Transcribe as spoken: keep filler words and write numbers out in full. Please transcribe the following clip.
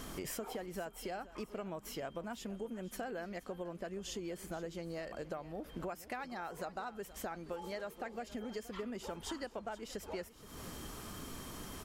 socjalizacja i promocja, bo naszym głównym celem jako wolontariuszy jest znalezienie domów, głaskania, zabawy z psami, bo nieraz tak właśnie ludzie sobie myślą, przyjdę, pobawię się z pieskiem.